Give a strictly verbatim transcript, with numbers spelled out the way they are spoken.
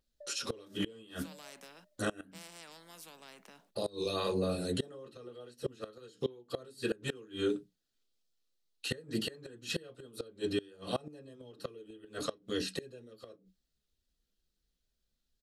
Küçük olan diyorsun ya. Olaydı. He. Ee, olmaz olaydı. Allah Allah. Gene ortalığı karıştırmış arkadaş. Bu karısıyla bir oluyor. Kendi kendine bir şey yapıyorum zannediyor ya. Annene mi ortalığı birbirine katmış. Dedeme kat.